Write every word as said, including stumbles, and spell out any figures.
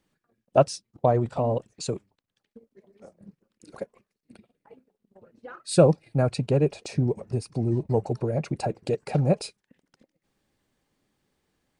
That's why we call, so, okay. So now to get it to this blue local branch, we type git commit.